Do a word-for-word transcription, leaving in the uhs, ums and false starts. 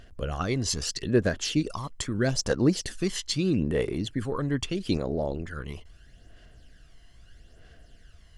but I insisted that she ought to rest at least fifteen days before undertaking a long journey.